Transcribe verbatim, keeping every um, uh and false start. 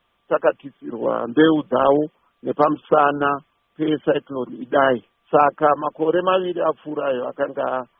sakatisirwa mbeu dzavo nepamusana pecyclone Idai. Saka makore maviri apfuurayo akanga